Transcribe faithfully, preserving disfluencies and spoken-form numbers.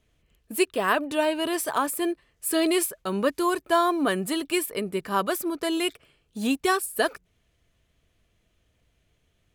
ز کیب ڈرایورس آسن سٲنس امبتور تام منزل کس انتخابس متعلق ییتیاہ سخت۔